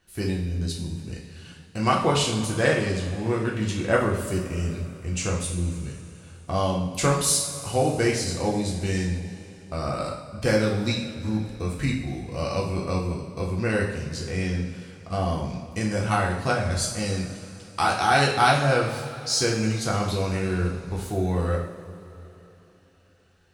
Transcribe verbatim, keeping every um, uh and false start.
fit in in this movement. And my question today is, where did you ever fit in in Trump's movement? Um, Trump's whole base has always been uh, that elite group of people, uh, of, of of Americans, and um, in that higher class. And I, I I have said many times on here before,